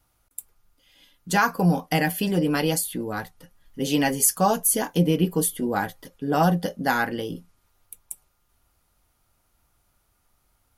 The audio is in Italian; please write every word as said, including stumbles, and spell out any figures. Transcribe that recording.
Giacomo era figlio di Maria Stuart, regina di Scozia, ed Enrico Stuart, lord Darnley.